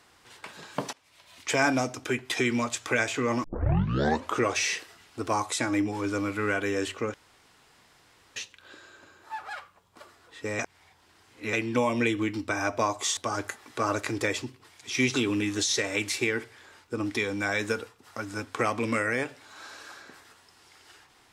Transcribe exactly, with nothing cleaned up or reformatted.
Try not to put too much pressure on it or crush the box any more than it already is crushed. So, I normally wouldn't buy a box bad, bad of condition. It's usually only the sides here that I'm doing now that are the problem area.